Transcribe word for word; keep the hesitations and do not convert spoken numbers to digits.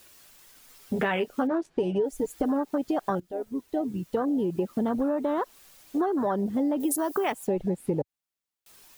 গাড়ীখনৰ ষ্টেৰিঅ' ছিষ্টেমৰ সৈতে অন্তৰ্ভুক্ত বিতং নিৰ্দেশনাবোৰৰ দ্বাৰা মই মন ভাল লাগি যোৱাকৈ আচৰিত হৈছিলোঁ।